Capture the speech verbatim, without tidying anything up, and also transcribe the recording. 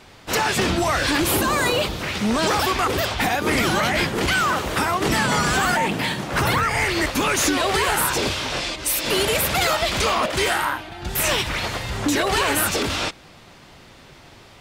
Doesn't work! I'm sorry! Rough him up! Heavy, right? I'll never break! I'm in! Push him! No rest! Speedy spin! No rest!